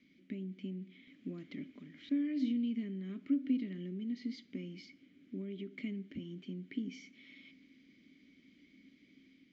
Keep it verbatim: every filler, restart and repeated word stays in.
painting watercolors. First, you need an appropriate and luminous space where you can paint in peace.